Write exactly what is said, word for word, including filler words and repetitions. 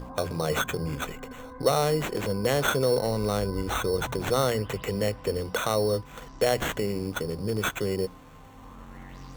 of Meister Music. Rise is a national online resource designed to connect and empower backstage and administrative